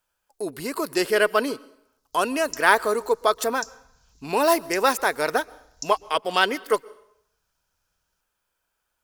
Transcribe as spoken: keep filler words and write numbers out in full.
उभिएको देखेर पनि अन्य ग्राहकहरूको पक्षमा मलाई बेवास्ता गर्दा म अपमानित र